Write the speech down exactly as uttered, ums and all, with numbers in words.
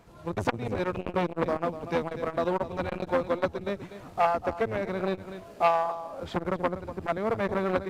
പ്രതിസന്ധി നേരിടുന്നുണ്ടോ എന്നുള്ളതാണ് പ്രത്യേകമായി പറയേണ്ടത്. അതോടൊപ്പം തന്നെയാണ് കൊല്ലത്തിന്റെ തെക്കൻ മേഖലകളിൽ ക്ഷമിക്കണം കൊല്ലത്തിന്റെ മലയോര മേഖലകളിലൊക്കെ